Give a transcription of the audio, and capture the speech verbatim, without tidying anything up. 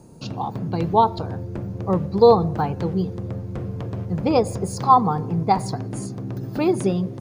off by water or blown by the wind. This is common in deserts. Freezing